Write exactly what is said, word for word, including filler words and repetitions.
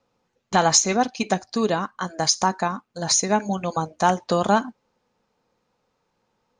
De la seva arquitectura en destaca la seva monumental torre.